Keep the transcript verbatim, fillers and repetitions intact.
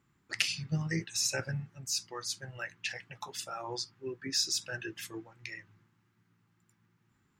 Accumulate seven unsportsmanlike technical fouls will be suspended for one game.